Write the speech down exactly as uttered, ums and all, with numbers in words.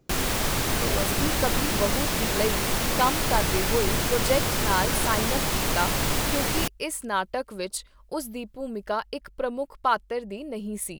ਦੋਸਤੀ ਕਭੀ ਬਹੂ ਥੀ ਲਈ ਕੰਮ ਕਰਦੇ ਹੋਏ ਪ੍ਰੋਜੈਕਟ ਨਾਲ ਸਾਈਨ ਅਪ ਕੀਤਾ ਕਿਉਂਕਿ ਇਸ ਨਾਟਕ ਵਿੱਚ ਉਸ ਦੀ ਭੂਮਿਕਾ ਇੱਕ ਪ੍ਰਮੁੱਖ ਪਾਤਰ ਦੀ ਨਹੀਂ ਸੀ।